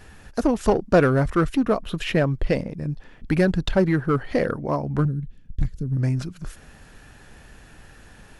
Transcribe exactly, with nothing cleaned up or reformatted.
Ethel felt better after a few drops of champagne, and began to tidy her hair while Bernard packed the remains of the